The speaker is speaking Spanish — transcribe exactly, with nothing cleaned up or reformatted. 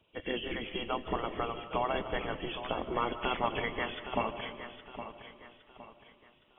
Es dirigido por la productora y periodista Marta Rodríguez Cot.